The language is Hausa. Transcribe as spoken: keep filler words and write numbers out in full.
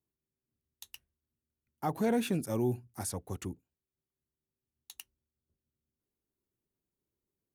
Akwai rashin tsaro a Sokoto.